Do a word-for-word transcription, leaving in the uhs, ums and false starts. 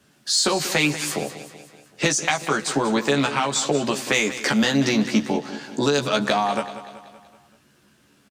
so faithful. His efforts were within the household of faith, commending people, live a God